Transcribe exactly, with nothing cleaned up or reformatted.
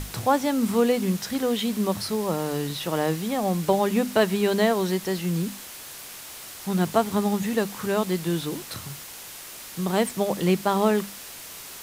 troisième volet d'une trilogie de morceaux euh, sur la vie en banlieue pavillonnaire aux États-Unis. On n'a pas vraiment vu la couleur des deux autres. Bref, bon, les paroles